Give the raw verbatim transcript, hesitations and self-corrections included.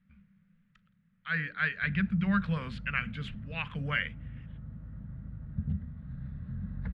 I, I, I get the door closed and I just walk away.